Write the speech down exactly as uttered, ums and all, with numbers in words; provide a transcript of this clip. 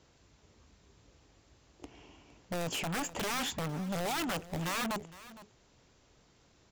Ничего страшного, робот робот.